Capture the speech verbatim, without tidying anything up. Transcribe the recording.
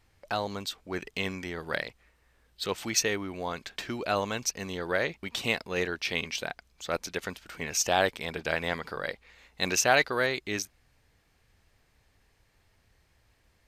elements within the array. So if we say we want two elements in the array, we can't later change that. So that's the difference between a static and a dynamic array. And a static array is